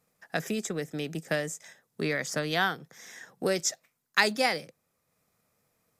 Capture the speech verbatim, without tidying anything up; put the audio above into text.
a future with me because we are so young, which I get it.